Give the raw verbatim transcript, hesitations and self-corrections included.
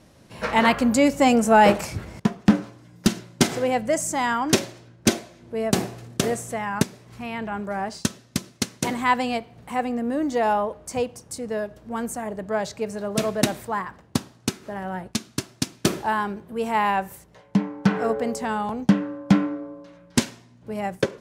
And I can do things like, so we have this sound, we have this sound, hand on brush, and having it, having the Moon Gel taped to the one side of the brush gives it a little bit of flap that I like. Um, we have open tone, we have